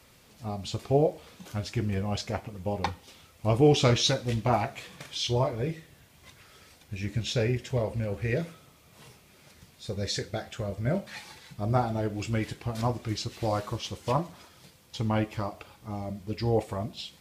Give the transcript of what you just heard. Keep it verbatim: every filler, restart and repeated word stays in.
um, support, and it's given me a nice gap at the bottom. I've also set them back slightly, as you can see, twelve mil here, so they sit back twelve mil, and that enables me to put another piece of ply across the front to make up um, the drawer fronts